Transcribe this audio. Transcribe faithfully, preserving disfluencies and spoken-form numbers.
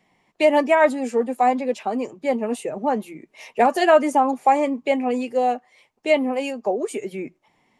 变成第二句的时候，就发现这个场景变成了玄幻剧，然后再到第三个发现变成了一个变成了一个狗血剧，